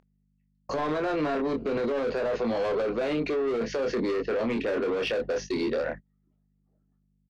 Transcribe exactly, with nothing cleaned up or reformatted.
کاملا مربوط به نگاه طرف مقابل و اینکه او احساس بی‌احترامی کرده باشد بستگی دارد.